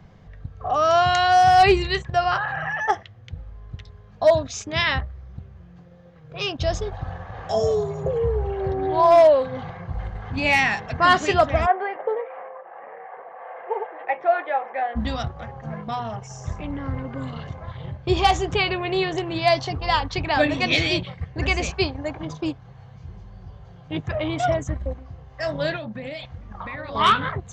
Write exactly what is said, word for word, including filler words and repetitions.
Oh, he's missed the ball. Oh, snap. Dang, Justin. Oh. Whoa. Yeah. Pass to LeBron, Blake Cooler. I told you I was gonna do it like a boss. And not a boss. He hesitated when he was in the air. Check it out. Check it out. But Look at his feet. Look Let's at his see. feet. Look at his feet. He, he's hesitating. A little bit. Barely. What?